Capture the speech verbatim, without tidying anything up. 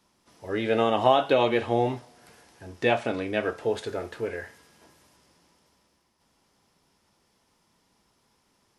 or even on a hot dog at home, and definitely never post it on Twitter.